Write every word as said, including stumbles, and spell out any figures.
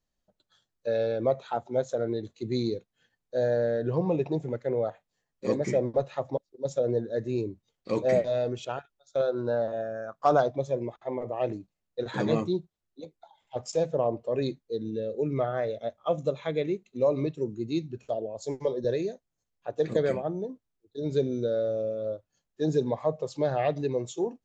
آه متحف مثلا الكبير، آه اللي هم الاثنين في مكان واحد. آه مثلا اوكي متحف مصر مثلا القديم، اوكي آه مش عارف مثلا آه قلعة مثلا محمد علي، الحاجات تمام. دي. يبقى هتسافر عن طريق ال- قول معايا افضل حاجه ليك اللي هو المترو الجديد بتاع العاصمه الاداريه. هتركب يا اوكي معلم وتنزل، آه، تنزل محطه اسمها عدلي منصور.